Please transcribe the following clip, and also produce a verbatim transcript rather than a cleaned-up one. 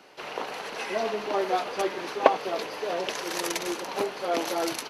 Rather than worry about taking the glass out of itself, we're going to remove the whole tailgate